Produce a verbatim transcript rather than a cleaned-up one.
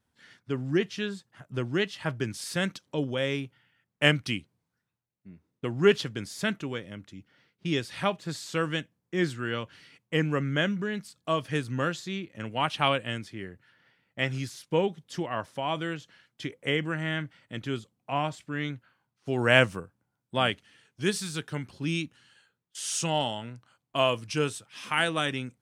The riches, the rich have been sent away empty. Hmm. The rich have been sent away empty. He has helped his servant Israel in remembrance of his mercy. And watch how it ends here. And he spoke to our fathers, to Abraham, and to his offspring forever. Like, this is a complete song of just highlighting